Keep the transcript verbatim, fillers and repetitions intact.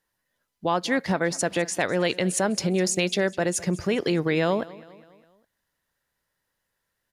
While Drew covers subjects that relate in some tenuous nature but is completely real